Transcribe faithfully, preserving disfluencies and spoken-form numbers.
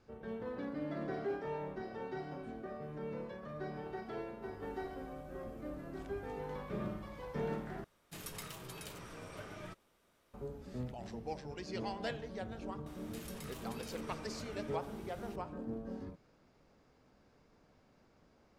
Bonjour, bonjour les hirondelles, il y a de la joie. Et dans les seuls par-dessus les toits, il y a de la joie.